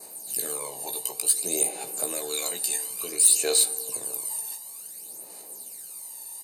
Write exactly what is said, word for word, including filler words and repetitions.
водопропускные каналы Арки тоже сейчас